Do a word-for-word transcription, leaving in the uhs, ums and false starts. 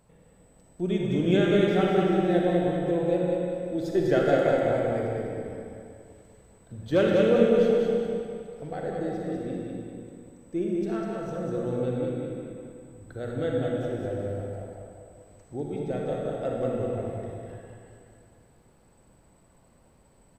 पूरी दुनिया में हिसाब से जितने अकाउंट खुलते होंगे उससे ज्यादा जल जीवन मिशन हमारे देश में भी तीन चार परसेंट घरों में भी घर में नल से ज्यादा वो भी ज्यादातर अर्बन लोग